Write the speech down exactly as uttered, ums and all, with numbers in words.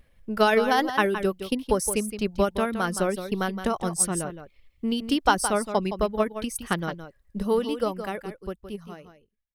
গড়ৱাল আৰু দক্ষিণ পশ্চিম তিব্বতৰ মাজৰ সীমান্ত অঞ্চলত নিতি পাছৰ সমীপৱৰ্তী স্থানত ধৌলিগংগাৰ উৎপত্তি হয়।